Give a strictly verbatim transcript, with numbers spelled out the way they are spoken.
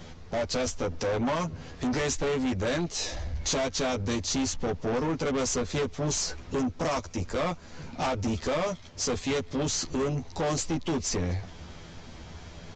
această temă, fiindcă este evident, ceea ce a decis poporul trebuie să fie pus în practică, adică să fie pus în Constituție.